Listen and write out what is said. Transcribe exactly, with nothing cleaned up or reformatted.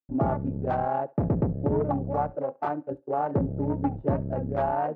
mabigat. Purong kwatro, pantas, walang tubig, shot agad.